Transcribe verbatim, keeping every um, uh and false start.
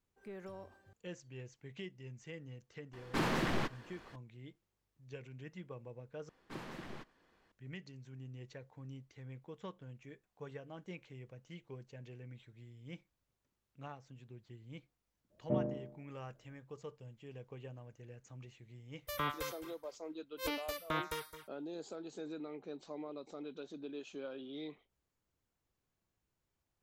Kero S B S Peki Densene Tende Kongi Kongi Jarundeti Bamba Bakaza Bimi Dinzuni Necha Koni Teme Koto Tonju Goya Nanten Keyopati Go Janjelemi Hugi Nga Sunjudo Ji Tomade Kungla Teme Koto Tonju La Goya Namatele Samri Hugi Sangre Basanje Dojala Ne Sanje Senze Nanken Tama La Tande Tashi Dele Shuai